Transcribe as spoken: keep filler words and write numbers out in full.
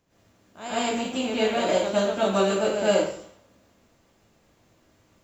I am meeting Jermey at Central Boulevard first